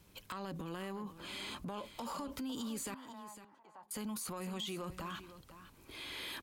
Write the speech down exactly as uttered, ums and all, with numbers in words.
alebo lev bol ochotný ísť za cenu svojho života.